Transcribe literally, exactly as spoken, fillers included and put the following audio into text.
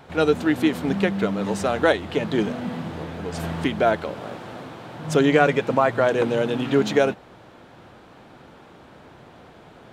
another three feet from the kick drum, it'll sound great. You can't do that. It'll feedback all right. So you got to get the mic right in there, and then you do what you got to do.